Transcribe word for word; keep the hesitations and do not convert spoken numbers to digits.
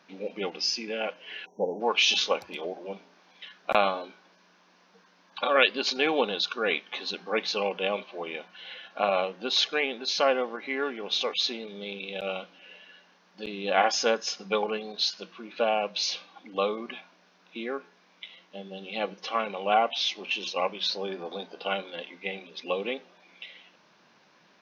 you won't be able to see that, but it works just like the old one. Um, Alright, this new one is great because it breaks it all down for you. Uh, this screen, this side over here, you'll start seeing the uh, the assets, the buildings, the prefabs load here. And then you have the time elapsed, which is obviously the length of time that your game is loading.